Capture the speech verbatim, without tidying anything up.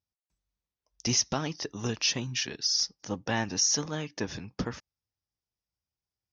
Despite the changes, the band is still active in performing.